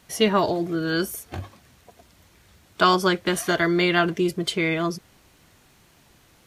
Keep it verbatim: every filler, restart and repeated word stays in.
See how old it is? Dolls like this that are made out of these materials.